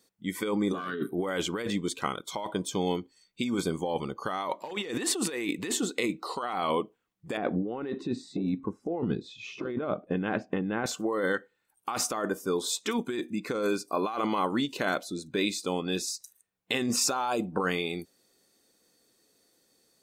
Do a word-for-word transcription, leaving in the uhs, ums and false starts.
You feel me? Like, right. Whereas Reggie was kind of talking to him. He was involved in the crowd. Oh yeah, this was a this was a crowd that wanted to see performance straight up. And that's and that's where I started to feel stupid, because a lot of my recaps was based on this inside brain.